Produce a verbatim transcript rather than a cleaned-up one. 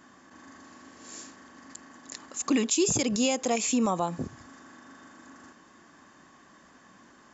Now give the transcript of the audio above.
включи сергея трофимова